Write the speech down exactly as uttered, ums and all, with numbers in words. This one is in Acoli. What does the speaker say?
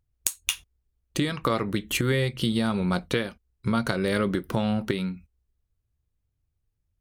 Tyen kot obicwe ki yamo matek ma kalele obipong piny.